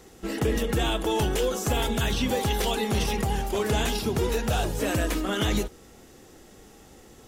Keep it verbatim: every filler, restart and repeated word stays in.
به تو دعوا و قرصم نشی بگی خالی میشی بلند شو بوده بدترد من اگه